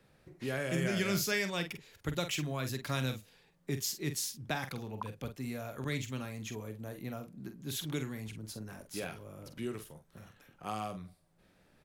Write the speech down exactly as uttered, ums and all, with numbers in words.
Yeah, yeah, yeah. You know yeah. what I'm saying? Like production wise, it kind of it's it's back a little bit, but the uh, arrangement I enjoyed, and I, you know, th- there's some good arrangements in that. So, yeah, uh, it's beautiful. Uh, um,